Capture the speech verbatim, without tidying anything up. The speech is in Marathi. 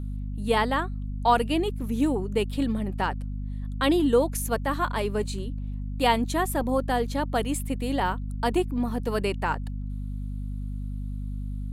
याला ऑर्गेनिक व्ह्यू देखील म्हणतात आणि लोक स्वतःऐवजी त्यांच्या सभोवतालच्या परिस्थितीला अधिक महत्त्व देतात.